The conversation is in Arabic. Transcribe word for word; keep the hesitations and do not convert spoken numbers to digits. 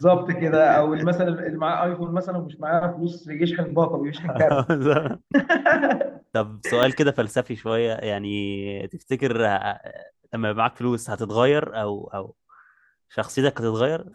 بالظبط كده. او اللي مثلا اللي معاه ايفون مثلا ومش معاه فلوس يشحن الباقه ويشحن كارت. طب سؤال كده فلسفي شوية، يعني تفتكر ه- لما يبقى معاك فلوس هتتغير، او او شخصيتك هتتغير؟